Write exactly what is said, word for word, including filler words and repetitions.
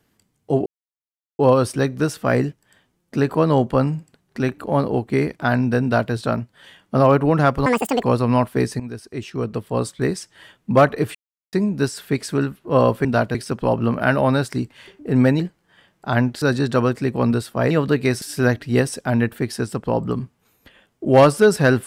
O- uh, select this file, click on open, click on OK, and then that is done. Now it won't happen on my system because I'm not facing this issue at the first place. But if you think this fix will uh, fix that fix the problem, and honestly, in many and so just double click on this file. In many of the cases, select yes, and it fixes the problem. Was this helpful?